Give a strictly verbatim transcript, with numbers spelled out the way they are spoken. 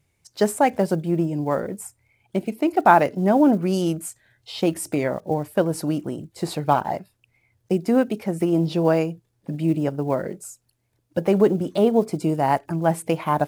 just like there's a beauty in words. If you think about it, no one reads Shakespeare or Phillis Wheatley to survive. They do it because they enjoy the beauty of the words. But they wouldn't be able to do that unless they had a